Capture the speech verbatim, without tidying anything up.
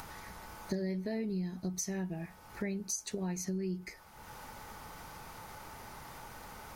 The Livonia Observer prints twice a week.